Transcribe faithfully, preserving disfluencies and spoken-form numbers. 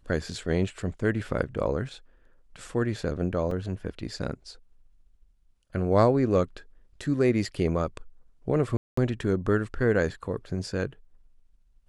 Prices ranged from thirty-five dollars to forty-seven dollars and fifty cents. And while we looked, two ladies came up, one of whom pointed to a Bird of Paradise corpse and said,